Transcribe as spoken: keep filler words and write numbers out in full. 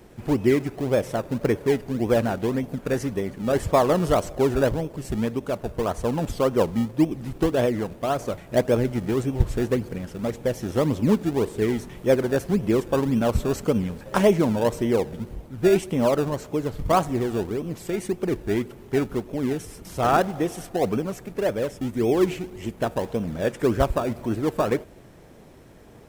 poder de conversar com o prefeito, com o governador, nem com o presidente. Nós falamos as coisas, levamos conhecimento do que a população, não só de Albim, do, de toda a região passa, é através de Deus e vocês da imprensa. Nós precisamos muito de vocês e agradeço muito Deus para iluminar os seus caminhos. A região nossa e Albim, vez tem horas umas coisas fáceis de resolver. Eu não sei se o prefeito, pelo que eu conheço, sabe desses problemas que atravessam. E hoje está faltando médico, eu já falei, inclusive eu falei